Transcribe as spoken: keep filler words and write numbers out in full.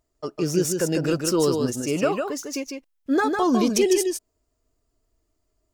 изысканной грациозности и легкости, на пол летели